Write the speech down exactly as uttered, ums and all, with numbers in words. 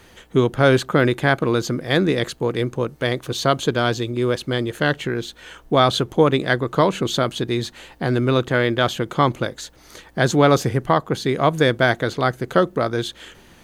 who oppose crony capitalism and the Export-Import Bank for subsidizing U S manufacturers while supporting agricultural subsidies and the military-industrial complex, as well as the hypocrisy of their backers like the Koch brothers,